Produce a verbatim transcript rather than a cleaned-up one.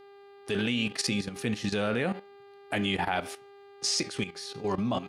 the league season finishes earlier and you have six weeks or a month